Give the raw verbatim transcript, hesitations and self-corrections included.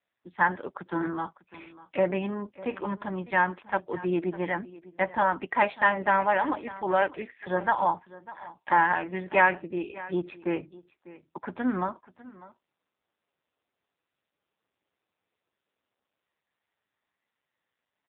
Sen de okudun mu? E, benim tek unutamayacağım kitap o diyebilirim. E, tamam birkaç tane daha var ama ilk olarak ilk sırada o. E, Rüzgar gibi geçti. Okudun mu? Okudun mu?